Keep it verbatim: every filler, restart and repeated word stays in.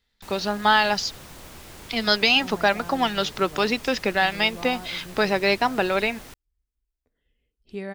cosas malas. Es más bien enfocarme como en los propósitos que realmente pues agregan valor en